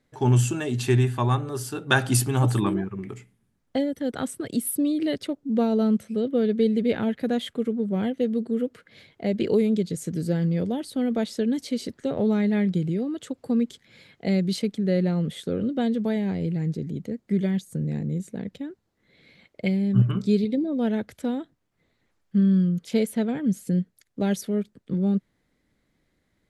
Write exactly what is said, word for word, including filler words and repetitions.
Konusu ne, içeriği falan nasıl? Belki ismini Aslında hatırlamıyorumdur. evet evet aslında ismiyle çok bağlantılı böyle belli bir arkadaş grubu var ve bu grup e, bir oyun gecesi düzenliyorlar. Sonra başlarına çeşitli olaylar geliyor ama çok komik e, bir şekilde ele almışlar onu. Bence bayağı eğlenceliydi. Gülersin yani izlerken. E, Hı hı. Gerilim olarak da hmm, şey sever misin? Lars von